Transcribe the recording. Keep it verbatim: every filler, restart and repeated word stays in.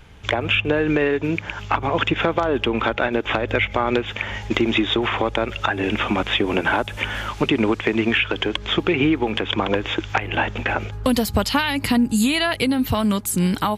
Ganz schnell melden, aber auch die Verwaltung hat eine Zeitersparnis, indem sie sofort dann alle Informationen hat und die notwendigen Schritte zur Behebung des Mangels einleiten kann. Und das Portal kann jeder N M V nutzen, auch